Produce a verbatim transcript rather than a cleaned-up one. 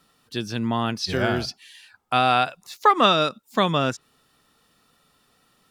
Dungeons and Monsters. Yeah. Uh, from a from a